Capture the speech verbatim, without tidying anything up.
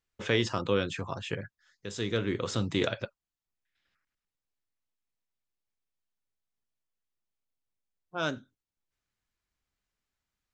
非常多人去滑雪，也是一个旅游胜地来的。那